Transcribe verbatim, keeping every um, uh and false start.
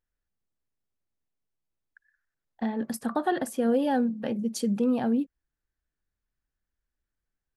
آه، الثقافة الآسيوية بقت بتشدني قوي.